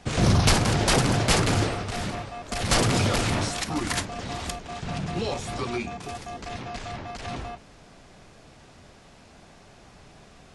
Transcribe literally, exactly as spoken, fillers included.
Killing spree. Lost the lead.